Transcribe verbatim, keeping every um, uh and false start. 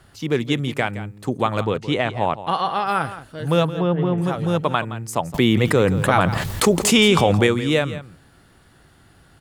ที่เบลเยียมมีการถูกวางระเบิดที่แอร์พอร์ตเมื่อเมื่อเมื่อเมื่อเมื่อประมาณสองปีไม่เกินประมาณทุกที่ของเบลเยียม